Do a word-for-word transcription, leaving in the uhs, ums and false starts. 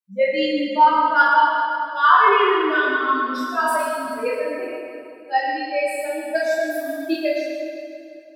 यदि विवाहकाः कारणेन विना मां निष्कासयितुं प्रयतन्ते तर्हि ते सङ्घर्षं समुत्थिगच्छन्ति।